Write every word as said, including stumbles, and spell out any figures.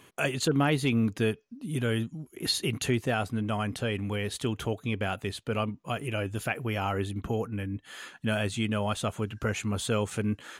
It's amazing that, you know, in two thousand nineteen we're still talking about this, but I'm, I, you know, the fact we are is important. And, you know, as you know, I suffer with depression myself, and